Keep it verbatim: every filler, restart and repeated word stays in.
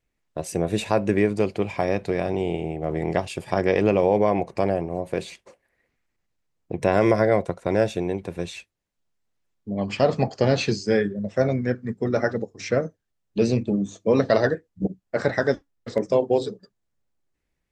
بس ما فيش حد بيفضل طول حياته يعني ما بينجحش في حاجة الا لو هو بقى مقتنع ان هو فاشل. انت اهم حاجة ما تقتنعش ان انت فاشل. انا مش عارف ما اقتنعش ازاي، انا فعلا يا ابني كل حاجه بخشها لازم تبوظ. بقول لك على حاجه، اخر حاجه دخلتها وباظت.